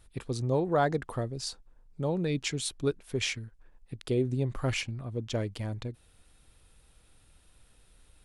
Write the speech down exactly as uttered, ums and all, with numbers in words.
It was no ragged crevice, no nature-split fissure. It gave the impression of a gigantic